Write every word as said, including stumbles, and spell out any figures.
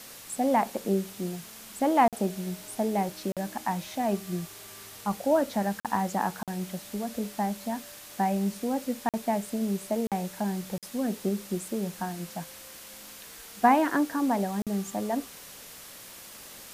sallah ta ɗaya kenan. Sallah ta biyu sallah ce raka'a sha biyu. A kowace raka'a za a karanta suratul Fatiha, bayan suratul Fatiha sai mai sallah ya karanta surar da yake so ya karanta. Bayan an kammala wannan sallar